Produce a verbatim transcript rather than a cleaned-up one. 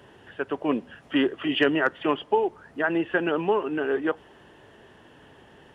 ستكون في في جامعة سيونس بو، يعني سن